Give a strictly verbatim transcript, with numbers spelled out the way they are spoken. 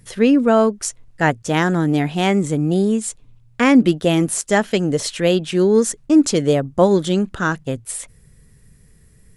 three rogues got down on their hands and knees and began stuffing the stray jewels into their bulging pockets.